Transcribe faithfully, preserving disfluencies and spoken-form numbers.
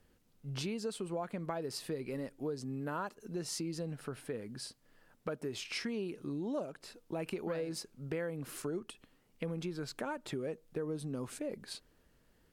Jesus was walking by this fig, and it was not the season for figs, but this tree looked like it was right. bearing fruit, and when Jesus got to it, there was no figs.